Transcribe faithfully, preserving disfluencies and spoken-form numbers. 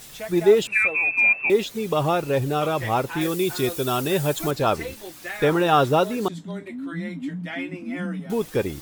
વિદેશ દેશની બહાર રહેનારા ભારતીયોની ચેતનાને હચમચાવી તેમણે આઝાદી મજબૂત કરી.